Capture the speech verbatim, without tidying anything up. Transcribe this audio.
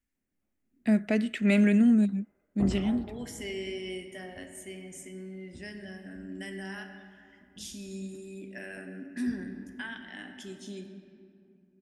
Heu, pas du tout, même le nom me me dit rien En du tout. gros, c'est tu as c'est c'est une jeune, heu, nana qui, hem, a a qui qui